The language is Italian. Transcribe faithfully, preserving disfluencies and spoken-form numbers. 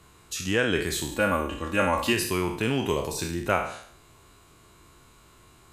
C D L che sul tema, lo ricordiamo, ha chiesto e ottenuto la possibilità